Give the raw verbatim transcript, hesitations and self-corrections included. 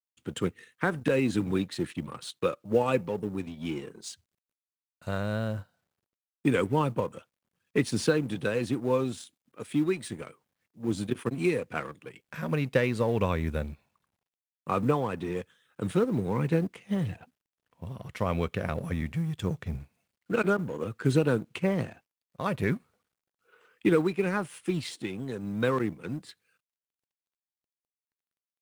between. Have days and weeks if you must, but why bother with years? Uh, you know, why bother? It's the same today as it was a few weeks ago. It was a different year, apparently. How many days old are you then? I've no idea. And furthermore, I don't care. Well, I'll try and work it out while you do your talking. No, don't bother, because I don't care. I do. You know, we can have feasting and merriment,